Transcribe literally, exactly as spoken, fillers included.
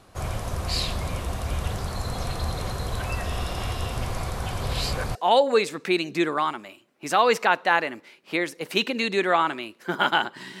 Always repeating Deuteronomy. He's always got that in him. Here's, if he can do Deuteronomy,